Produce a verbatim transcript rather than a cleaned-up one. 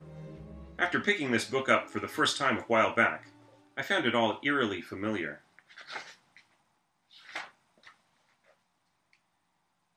After picking this book up for the first time a while back, I found it all eerily familiar.